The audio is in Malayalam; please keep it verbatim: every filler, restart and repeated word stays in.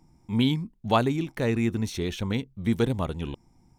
മീൻ വലയിൽ കയറിയതിന് ശേഷമേ വിവരമറിഞ്ഞുള്ളൂ